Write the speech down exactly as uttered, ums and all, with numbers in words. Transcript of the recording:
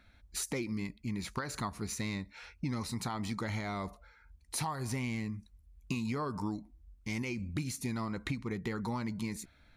statement in his press conference saying, you know, sometimes you could have Tarzan in your group and they beasting on the people that they're going against.